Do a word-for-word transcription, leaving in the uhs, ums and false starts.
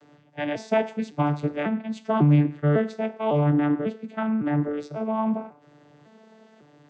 and as such respond to them and strongly encourage that all our members become members of Amba.